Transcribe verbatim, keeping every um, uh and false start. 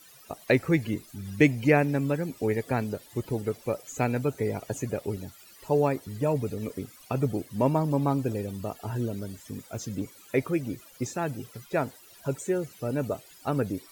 ꯑꯩꯈꯣꯏꯒꯤ ꯕꯤꯒ꯭ꯌꯥꯟꯅ ꯃꯔꯝ ꯑꯣꯏꯔꯀꯥꯟꯗ ꯄꯨꯊꯣꯛꯂꯛꯄ ꯁꯥꯟꯅꯕ ꯀꯌꯥ ꯑꯁꯤꯗ ꯑꯣꯏꯅ ꯊꯋꯥꯏ ꯌꯥꯎꯕꯗꯧꯅ ꯎꯏ꯫ ꯑꯗꯨꯕꯨ ꯃꯃꯥꯡ ꯃꯃꯥꯡꯗ ꯂꯩꯔꯝꯕ ꯑꯍꯜ ꯂꯃꯟꯁꯤꯡ ꯑꯁꯤꯗꯤ ꯑꯩꯈꯣꯏꯒꯤ ꯏꯁꯥꯒꯤ ꯍꯛꯆꯥꯡ ꯍꯛꯁꯦꯜ ꯐꯅꯕ ꯑꯃꯗꯤ